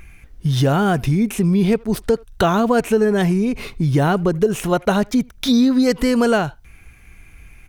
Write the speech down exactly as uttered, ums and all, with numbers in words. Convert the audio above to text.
याआधीच मी हे पुस्तक का वाचलं नाही याबद्दल स्वतःची कीव येते मला.